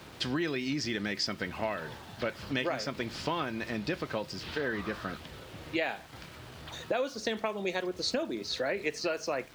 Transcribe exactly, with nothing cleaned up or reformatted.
It's really easy to make something hard, but making right. something fun and difficult is very different. Yeah. That was the same problem we had with the Snow Beasts, right? It's, it's like,